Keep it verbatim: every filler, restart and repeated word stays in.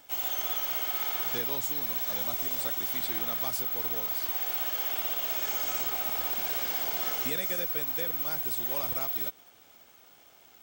de dos uno. Además tiene un sacrificio y una base por bolas. Tiene que depender más de su bola rápida.